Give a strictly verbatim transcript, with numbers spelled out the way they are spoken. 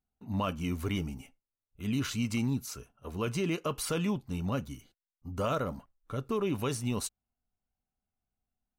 магию времени. И лишь единицы владели абсолютной магией, даром, который вознес